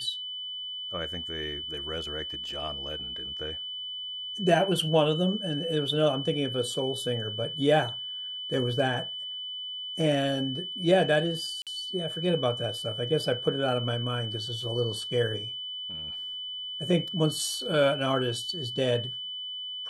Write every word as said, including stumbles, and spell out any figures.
Oh, I think they, they resurrected John Lennon, didn't they? That was one of them, and it was another. I'm thinking of a soul singer, but yeah, there was that. And yeah, that is, yeah, forget about that stuff. I guess I put it out of my mind because it's a little scary. Hmm. I think once uh, an artist is dead,